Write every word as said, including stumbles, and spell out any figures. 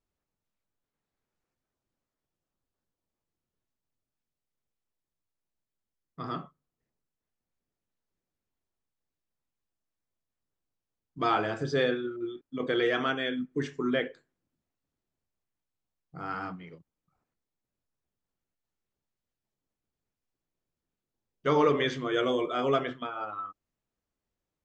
Ajá. Vale, haces el, lo que le llaman el push-pull leg. Ah, amigo. Yo hago lo mismo, yo lo- hago la misma.